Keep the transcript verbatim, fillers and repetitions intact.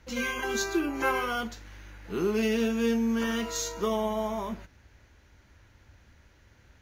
Used to not living next door.